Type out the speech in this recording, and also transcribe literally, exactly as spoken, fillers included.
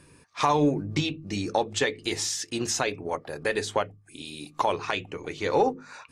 how deep the object is inside water. That is what we call height over here. Oh,